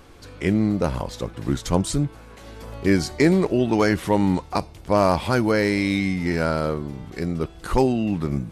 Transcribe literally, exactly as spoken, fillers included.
in the house. Doctor Bruce Thompson is in all the way from up uh, highway uh, in the cold and